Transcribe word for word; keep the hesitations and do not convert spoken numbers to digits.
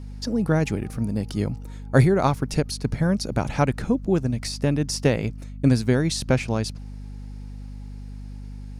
recently graduated from the N I C U, are here to offer tips to parents about how to cope with an extended stay in this very specialized